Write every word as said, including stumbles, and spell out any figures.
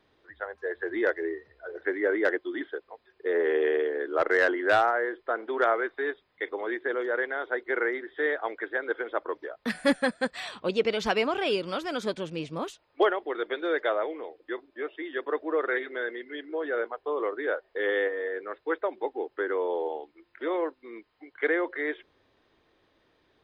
precisamente a ese día, que a ese día a día que tú dices, ¿no? Eh, la realidad es tan dura a veces que, como dice Eloy Arenas, hay que reírse aunque sea en defensa propia. Oye, ¿pero sabemos reírnos de nosotros mismos? Bueno, pues depende de cada uno. Yo yo sí, yo procuro reírme de mí mismo y además todos los días. Eh, nos cuesta un poco, pero yo creo que es